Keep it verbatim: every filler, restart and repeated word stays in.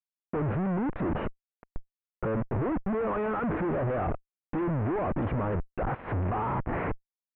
Und wie mutig! Ähm, holt mir euren Anführer her! Den Joab, ich mein, das war